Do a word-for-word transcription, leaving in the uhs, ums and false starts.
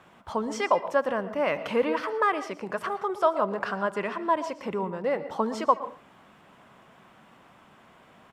번식업자들한테 개를 한 마리씩, 그러니까 상품성이 없는 강아지를 한 마리씩 데려오면은 번식업